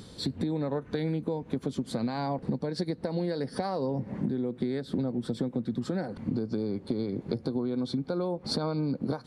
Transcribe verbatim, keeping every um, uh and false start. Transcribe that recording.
Existió un error técnico que fue subsanado. Nos parece que está muy alejado de lo que es una acusación constitucional. Desde que este gobierno se instaló, se han gastado